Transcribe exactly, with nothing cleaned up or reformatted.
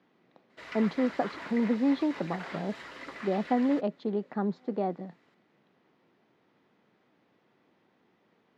And through such conversations about death, their family actually comes together.